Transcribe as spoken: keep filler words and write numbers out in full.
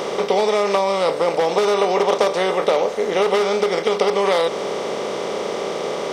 ತೊಗೊಂಡ್ರೆ ನಾವು ಬಾಂಬೆದೆಲ್ಲ ಓಡಿ ಬರ್ತಾ ಅಂತ ಹೇಳಿಬಿಟ್ಟು ಇರಬೇಕು ತೆಗೆದು ತೆಗೆದು ನೋಡಿ